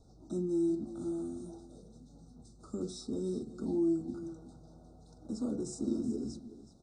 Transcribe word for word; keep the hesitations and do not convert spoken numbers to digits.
and then uh, crochet going, it's hard to see in this,